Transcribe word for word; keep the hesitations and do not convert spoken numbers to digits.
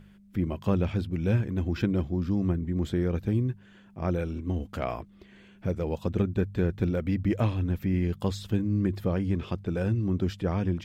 فيما قال حزب الله إنه شن هجوما بمسيرتين على الموقع. هذا وقد ردت تل أبيب بأعنف قصف مدفعي حتى الآن منذ اشتعال